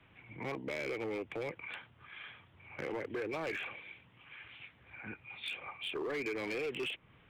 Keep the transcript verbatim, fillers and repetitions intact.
Not bad at a little point. It might be a knife. It's serrated on the edges.